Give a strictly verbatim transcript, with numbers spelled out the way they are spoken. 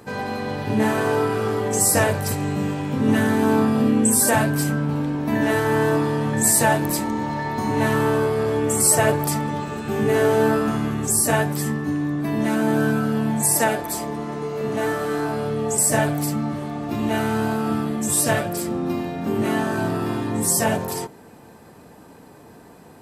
Nam Sat, Nam Sat, Nam Sat, Nam Sat, Nam Sat, Nam Sat, Nam Sat, Nam Sat, Nam Sat.